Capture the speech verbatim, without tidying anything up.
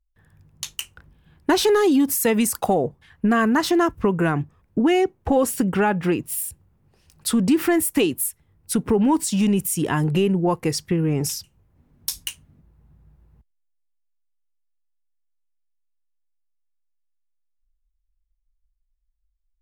National Youth Service Corps na national program wey postgraduates to different states to promote unity and gain work experience.